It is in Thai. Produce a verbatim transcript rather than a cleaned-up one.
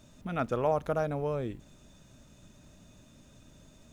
มันอาจจะรอดก็ได้นะเว้ย